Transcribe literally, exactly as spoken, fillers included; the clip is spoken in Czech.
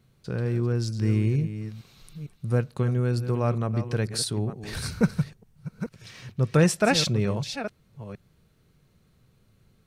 C U S D, Vertcoin U S dolar na Bitrexu. No to je strašný, jo.